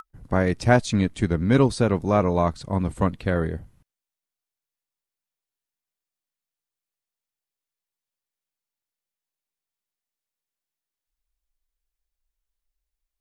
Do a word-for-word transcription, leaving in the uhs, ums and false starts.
by attaching it to the middle set of ladder locks on the front carrier.